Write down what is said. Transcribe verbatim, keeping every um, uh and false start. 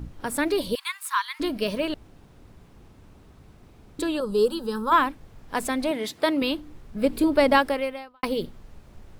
असांजे हेॾनि सालनि जे गहरे जो इहो वेरी व्यवहार असांजे रिश्तनि में विथियूं पैदा करे रहियो आहे।